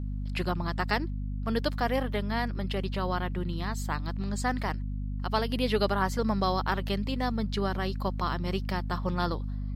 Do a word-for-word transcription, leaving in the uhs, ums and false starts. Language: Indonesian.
Juga mengatakan, menutup karir dengan menjadi jawara dunia sangat mengesankan. Apalagi dia juga berhasil membawa Argentina menjuarai Copa America tahun lalu.